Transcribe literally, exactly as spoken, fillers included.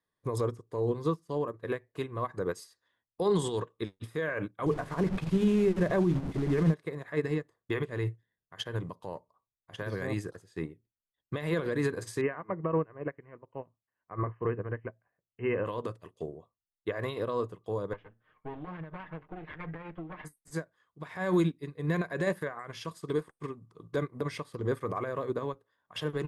نظريه التطور نظريه التطور قامت قايله لك كلمه واحده بس: انظر الفعل او الافعال الكتيره قوي اللي بيعملها الكائن الحي دهيت بيعملها ليه؟ عشان البقاء، عشان الغريزه بالظبط. الاساسيه. ما هي الغريزه الاساسيه؟ عمك داروين قام قايل لك ان هي البقاء، عمك فرويد قام قايل لك لا، هي اراده القوه. يعني ايه اراده القوه يا باشا؟ والله انا بعمل كل الحاجات ديت وبحزق وبحاول ان, إن انا ادافع عن الشخص اللي بيفرض قدام قدام الشخص اللي بيفرض عليا رايه دوت، عشان ابين